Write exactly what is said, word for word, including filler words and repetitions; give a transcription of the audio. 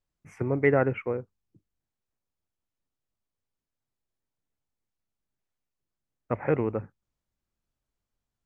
السمان بعيد عليه شوية. طب حلو ده.